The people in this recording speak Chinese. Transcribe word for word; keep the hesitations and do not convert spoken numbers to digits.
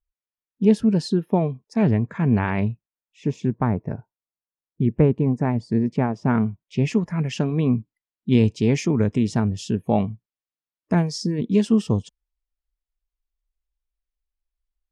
耶稣的侍奉在人看来是失败的，已被钉在十字架上结束他的生命，也结束了地上的侍奉。但是耶稣所